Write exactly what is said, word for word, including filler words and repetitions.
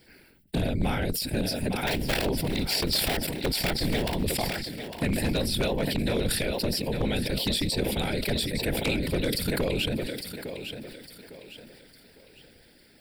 Uh, maar het, uh, het uitbouwen van iets, dat is vaak, dat is vaak een heel ander vak. En, en dat is wel wat je nodig hebt. Dat op het moment dat je zoiets hebt van, nou, ik heb, ik heb één product gekozen.